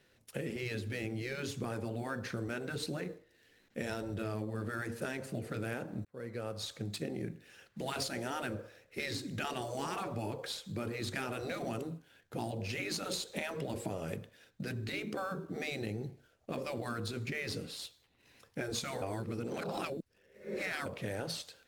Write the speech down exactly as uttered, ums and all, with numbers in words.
He is being used by the Lord tremendously, and uh, we're very thankful for that and pray God's continued blessing on him. He's done a lot of books, but he's got a new one called Jesus Amplified, the deeper meaning of the words of Jesus. And so, our with an cast